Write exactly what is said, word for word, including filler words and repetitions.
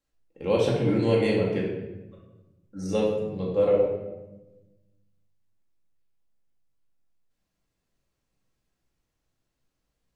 اللي هو شكله بيقول ان هو جيمر كده. بالظبط، نضاره بقى.